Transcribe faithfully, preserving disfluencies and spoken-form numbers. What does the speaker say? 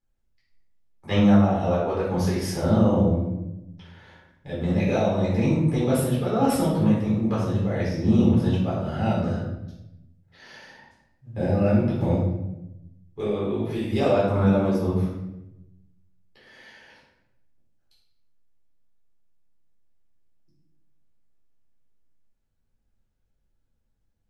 Tem a, La- a Lagoa da Conceição, é bem legal, né? E tem, tem bastante badalação também, tem bastante barzinho, bastante balada. É, lá é muito bom. Eu, eu vivia lá quando eu era mais novo.